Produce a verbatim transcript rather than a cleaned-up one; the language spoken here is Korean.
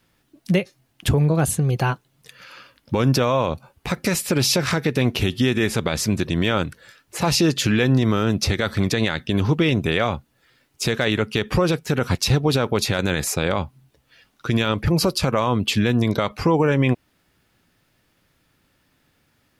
네, 좋은 것 같습니다. 먼저 팟캐스트를 시작하게 된 계기에 대해서 말씀드리면 사실 줄레님은 제가 굉장히 아끼는 후배인데요. 제가 이렇게 프로젝트를 같이 해보자고 제안을 했어요. 그냥 평소처럼 줄레님과 프로그래밍